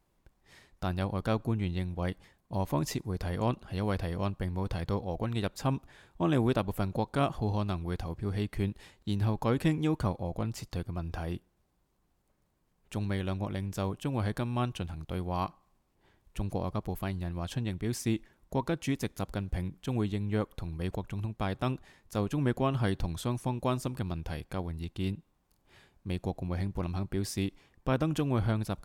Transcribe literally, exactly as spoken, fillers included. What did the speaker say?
但有外交官員認為，俄方撤回提案係因為提案並冇提到俄軍嘅入侵。安理會大部分國家好可能會投票棄權，然後改傾要求俄軍撤退嘅問題。中美兩國領袖將會喺今晚進行對話。中國外交部發言人華春瑩表示，國家主席習近平將會應約同美國總統拜登就中美關係同雙方關心嘅問題交換意見。美國國務卿布林肯表示，拜登將會向習